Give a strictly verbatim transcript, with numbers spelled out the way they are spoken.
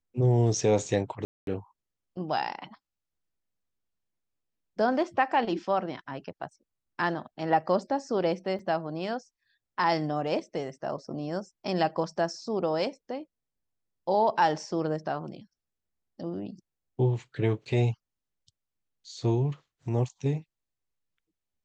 No, Sebastián Cordero. Bueno, ¿dónde está California? Ay, qué fácil. Ah, no, en la costa sureste de Estados Unidos, al noreste de Estados Unidos, en la costa suroeste o al sur de Estados Unidos. Uy, Uf, creo que sur, norte.